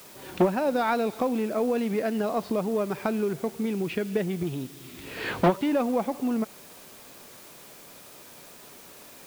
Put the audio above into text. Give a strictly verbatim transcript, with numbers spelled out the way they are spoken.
وهذا على القول الأول بأن الأصل هو محل الحكم المشبه به، وقيل هو حكم